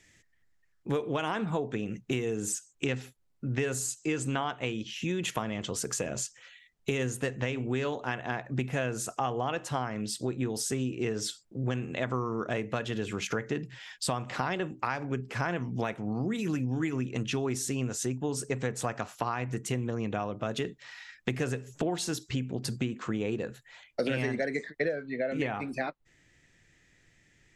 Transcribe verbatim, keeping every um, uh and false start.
what I'm hoping is, if this is not a huge financial success, is that they will, uh, because a lot of times what you'll see is whenever a budget is restricted. So I'm kind of, I would kind of like really, really enjoy seeing the sequels if it's like a five to ten million dollar budget, because it forces people to be creative. I was gonna say, you got to get creative. You got to make yeah. things happen.